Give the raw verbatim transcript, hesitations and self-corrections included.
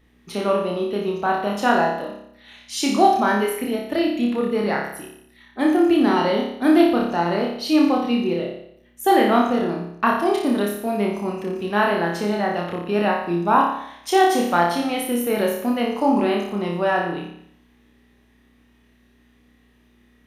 celor venite din partea cealaltă. Și Gottman descrie trei tipuri de reacții: întâmpinare, îndepărtare și împotrivire. Să le luăm pe rând. Atunci când răspundem cu întâmpinare la cererea de apropiere a cuiva, ceea ce facem este să-i răspundem congruent cu nevoia lui.